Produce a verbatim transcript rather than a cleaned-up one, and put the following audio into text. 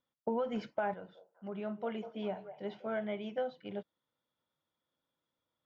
Hubo disparos, murió un policía, tres fueron heridos y los